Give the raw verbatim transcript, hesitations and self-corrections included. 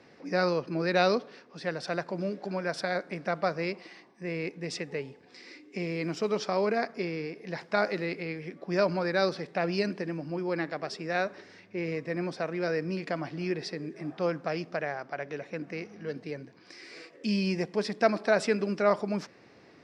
cuidados moderados, o sea, las salas comunes como las etapas de, de, de C T I. Eh, nosotros ahora, eh, las, eh, cuidados moderados está bien, tenemos muy buena capacidad, eh, tenemos arriba de mil camas libres en, en todo el país para, para que la gente lo entienda. Y después estamos haciendo un trabajo muy fuerte